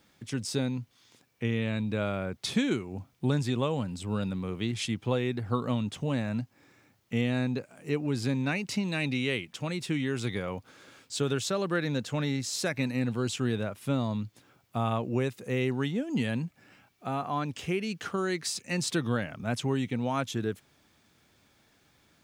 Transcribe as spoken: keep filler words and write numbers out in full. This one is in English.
Richardson. And uh, two, Lindsay Lohans were in the movie. She played her own twin. And it was in nineteen ninety-eight, twenty-two years ago. So they're celebrating the twenty-second anniversary of that film uh, with a reunion uh, on Katie Couric's Instagram. That's where you can watch it if